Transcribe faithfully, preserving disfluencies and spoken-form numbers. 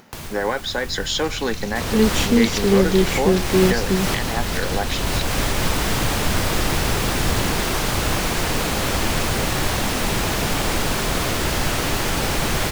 Their websites are socially connected, engaging voters before, during, and after elections.